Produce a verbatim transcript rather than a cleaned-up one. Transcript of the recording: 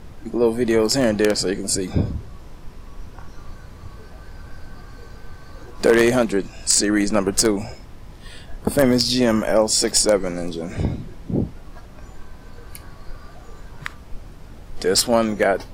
little videos here and there so you can see. thirty-eight hundred series number two, famous G M L sixty-seven engine. This one got